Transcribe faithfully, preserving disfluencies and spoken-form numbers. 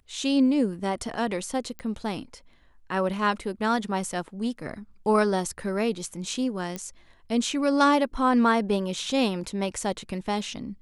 She knew that to utter such a complaint, I would have to acknowledge myself weaker or less courageous than she was, and she relied upon my being ashamed to make such a confession.